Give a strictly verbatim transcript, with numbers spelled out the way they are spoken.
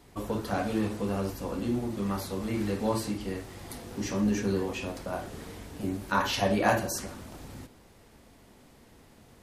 خود تعبیر خود حضرت عالی بود به مثابه لباسی که پوشانده شده باشد و این شریعت اصلا.